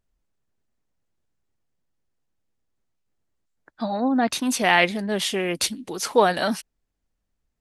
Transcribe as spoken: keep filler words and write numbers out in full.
哦，那听起来真的是挺不错的。